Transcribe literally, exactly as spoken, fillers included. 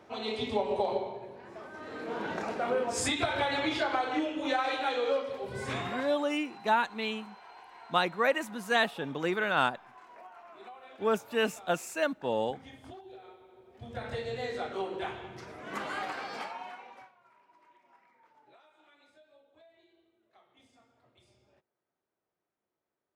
Mwenyekiti wa mkoa, sitakaribisha majungu ya aina yoyote ofisini. Really got me. My greatest possession, believe it or not, was just a simple